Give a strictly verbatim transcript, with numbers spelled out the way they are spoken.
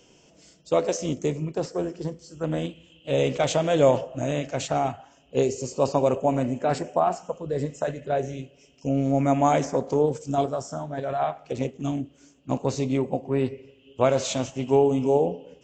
Só que assim, teve muitas coisas que a gente precisa também é, encaixar melhor, né? Encaixar essa situação agora com o homem de encaixe e passe, para poder a gente sair de trás e, com um homem a mais, faltou finalização, melhorar, porque a gente não, não conseguiu concluir várias chances de gol em gol.